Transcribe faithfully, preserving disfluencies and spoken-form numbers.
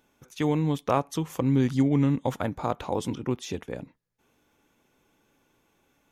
Aktion muss dazu von Millionen auf ein paar Tausend reduziert werden.